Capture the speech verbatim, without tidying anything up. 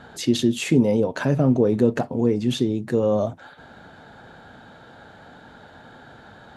其实去年有开放过一个岗位，就是一个